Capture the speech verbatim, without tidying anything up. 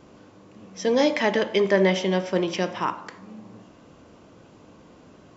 Sungei Kadut International Furniture Park